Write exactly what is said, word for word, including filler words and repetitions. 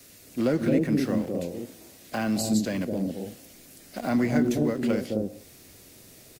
locally controlled and sustainable. And we hope to work closely